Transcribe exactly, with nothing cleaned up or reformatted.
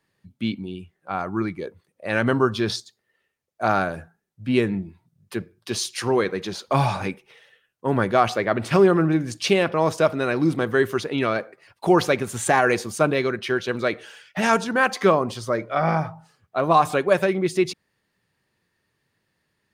beat me uh, really good. And I remember just uh, being de- destroyed, like just, oh, like, oh my gosh, like I've been telling you I'm going to be this champ and all this stuff. And then I lose my very first, you know, of course, like it's a Saturday. So Sunday I go to church. Everyone's like, hey, how'd your match go? And it's just like, ah, oh, I lost. Like, well, I thought you were going to be a state champ.